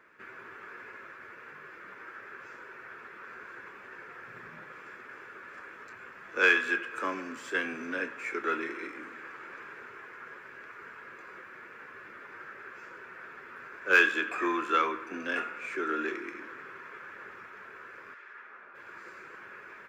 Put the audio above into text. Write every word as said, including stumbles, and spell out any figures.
as it comes in naturally. As it goes out naturally.